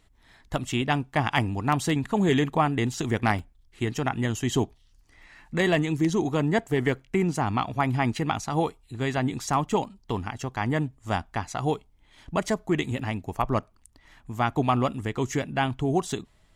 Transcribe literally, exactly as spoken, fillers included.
Thậm chí đăng cả ảnh một nam sinh không hề liên quan đến sự việc này, khiến cho nạn nhân suy sụp. Đây là những ví dụ gần nhất về việc tin giả mạo hoành hành trên mạng xã hội, gây ra những xáo trộn, tổn hại cho cá nhân và cả xã hội, bất chấp quy định hiện hành của pháp luật. Và cùng bàn luận về câu chuyện đang thu hút sự